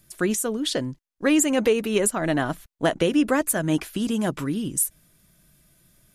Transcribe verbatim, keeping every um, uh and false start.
free solution. Raising a baby is hard enough. Let Baby Brezza make feeding a breeze.